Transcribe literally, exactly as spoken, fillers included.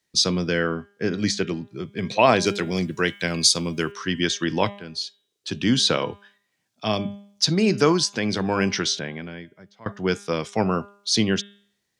some of their, at least it implies that they're willing to break down some of their previous reluctance to do so. Um, to me, those things are more interesting. And I, I talked with a former senior